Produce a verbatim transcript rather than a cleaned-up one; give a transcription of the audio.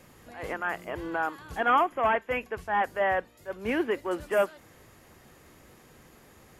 And I and um, and also I think the fact that the music was just